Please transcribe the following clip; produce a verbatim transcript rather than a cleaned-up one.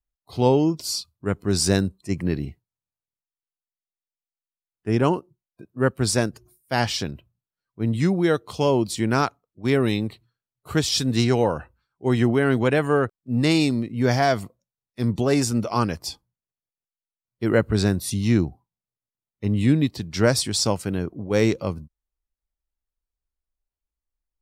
Clothes represent dignity. They don't represent fashion. When you wear clothes, you're not wearing Christian Dior, or you're wearing whatever name you have emblazoned on it. It represents you. And you need to dress yourself in a way of